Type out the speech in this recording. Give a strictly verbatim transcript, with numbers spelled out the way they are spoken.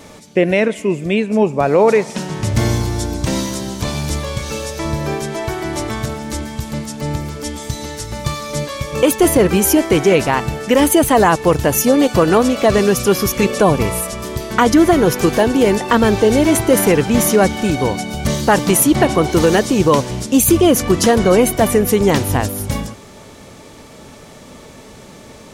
tener sus mismos valores. Este servicio te llega gracias a la aportación económica de nuestros suscriptores. Ayúdanos tú también a mantener este servicio activo. Participa con tu donativo y sigue escuchando estas enseñanzas.